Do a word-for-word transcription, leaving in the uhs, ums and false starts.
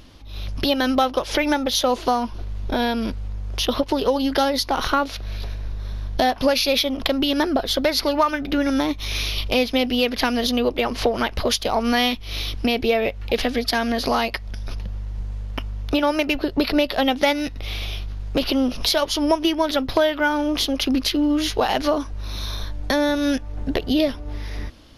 be a member. I've got three members so far. Um, so hopefully all you guys that have uh, PlayStation can be a member. So basically what I'm going to be doing on there is maybe every time there's a new update on Fortnite, post it on there. Maybe if every time there's like, you know, maybe we can make an event. We can set up some one v ones on Playground, some two v twos, whatever. Um, but yeah.